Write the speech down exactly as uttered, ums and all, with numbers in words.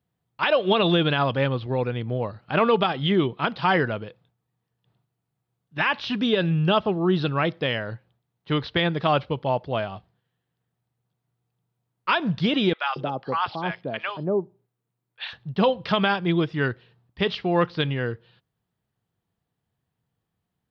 I don't want to live in Alabama's world anymore. I don't know about you. I'm tired of it. That should be enough of a reason right there to expand the college football playoff. I'm giddy about, about the prospect. prospect. I know, I know. Don't come at me with your pitchforks and your